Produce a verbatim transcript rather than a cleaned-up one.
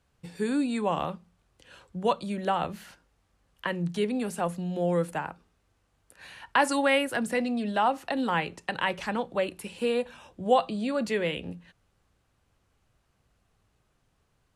who you are, what you love, and giving yourself more of that. As always, I'm sending you love and light, and I cannot wait to hear what you are doing